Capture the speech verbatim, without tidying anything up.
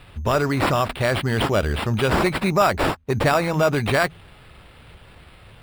Buttery soft cashmere sweaters from just sixty bucks. Italian leather jacket.